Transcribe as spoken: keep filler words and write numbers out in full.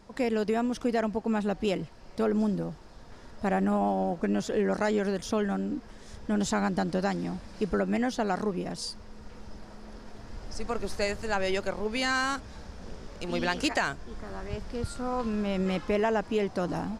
Que lo debamos cuidar un poco más la piel, todo el mundo, para no que nos, los rayos del sol no, no nos hagan tanto daño, y por lo menos a las rubias. Sí, porque usted la veo yo que es rubia y muy y blanquita. Y cada vez que eso me, me pela la piel toda.